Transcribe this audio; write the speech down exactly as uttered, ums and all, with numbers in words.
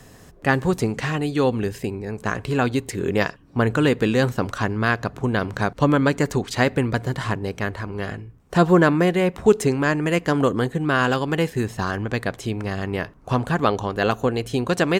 การพูดถึงค่านิยมหรือสิ่งต่างๆที่เรายึดถือเนี่ยมันก็เลยเป็นเรื่องสำคัญมากกับผู้นำครับเพราะมันมักจะถูกใช้เป็นบรรทัดฐานในการทำงานถ้าผู้นำไม่ได้พูดถึงมันไม่ได้กำหนดมันขึ้นมาแล้วก็ไม่ได้สื่อสารมันไปกับทีมงานเนี่ยความคาดหวังของแต่ละคนในทีมก็จะไม่